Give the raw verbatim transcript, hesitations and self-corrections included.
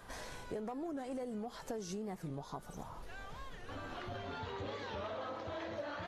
ينضمون إلى المحتجين في المحافظة.